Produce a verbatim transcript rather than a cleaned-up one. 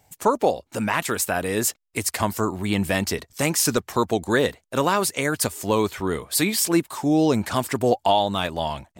Purple, the mattress that is. It's comfort reinvented thanks to the Purple Grid. It allows air to flow through, so you sleep cool and comfortable all night long.